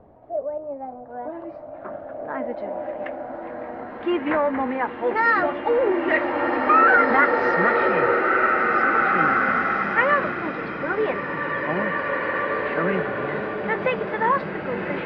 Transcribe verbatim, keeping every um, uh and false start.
It won't longer. Neither do I. Give your mummy a hug. No. Yes. That's smashing. Smashing. I don't think it's brilliant. Oh, sure is. Yeah. Let's take it to the hospital.